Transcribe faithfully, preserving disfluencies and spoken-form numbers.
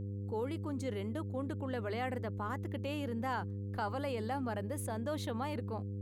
கோழி குஞ்சு ரெண்டும் கூண்டுக்குள்ள விளையாடுறத பாத்துக்கிட்டே இருந்தா கவலை எல்லாம் மறந்து சந்தோஷமா இருக்கும்.